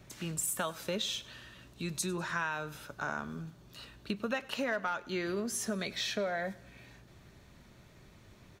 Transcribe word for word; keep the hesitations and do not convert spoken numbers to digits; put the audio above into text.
being selfish. You do have um, people that care about you, so make sure